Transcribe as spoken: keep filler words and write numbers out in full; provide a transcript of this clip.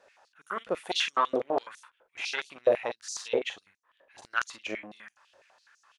A group of fishermen on the wharf were shaking their heads sagely as Natty drew near.